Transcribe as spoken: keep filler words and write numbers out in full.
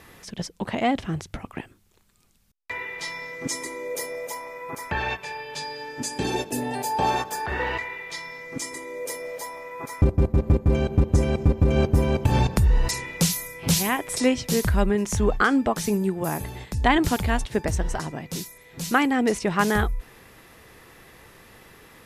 so das O K R Advanced Program. Herzlich willkommen zu Unboxing New Work, deinem Podcast für besseres Arbeiten. Mein Name ist Johanna